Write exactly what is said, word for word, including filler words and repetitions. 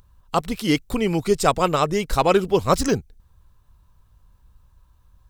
আপনি কি এক্ষুণি মুখে চাপা না দিয়েই খাবারের ওপর হাঁচলেন?